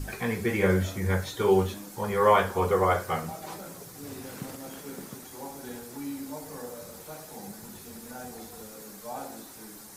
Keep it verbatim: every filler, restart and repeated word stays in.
any videos you have stored on your iPod or iPhone.